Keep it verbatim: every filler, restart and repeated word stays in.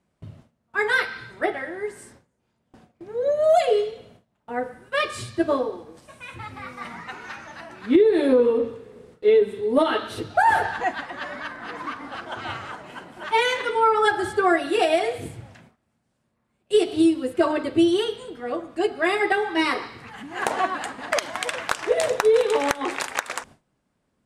are not critters. We are vegetables. You is lunch. And the moral of the story is, if you was going to be eaten, good grammar don't matter.